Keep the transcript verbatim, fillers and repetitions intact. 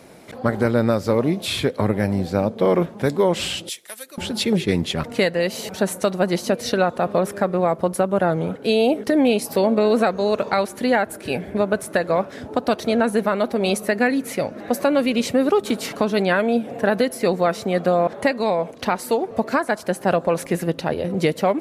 Magdalena Zorić, organizator tegoż ciekawego przedsięwzięcia. Kiedyś przez sto dwadzieścia trzy lata Polska była pod zaborami i w tym miejscu był zabór austriacki. Wobec tego potocznie nazywano to miejsce Galicją. Postanowiliśmy wrócić korzeniami, tradycją właśnie do tego czasu, pokazać te staropolskie zwyczaje dzieciom.